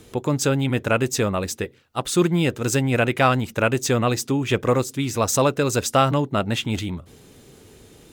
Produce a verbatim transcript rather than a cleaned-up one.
pokoncelními tradicionalisty. Absurdní je tvrzení radikálních tradicionalistů, že proroctví zla Salety lze vztáhnout na dnešní Řím.